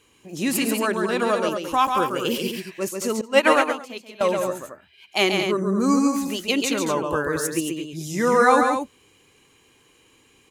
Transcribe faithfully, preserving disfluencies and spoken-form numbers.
using, using the word, word literally, literally properly was to literally take it over and, and remove the interlopers, the Euro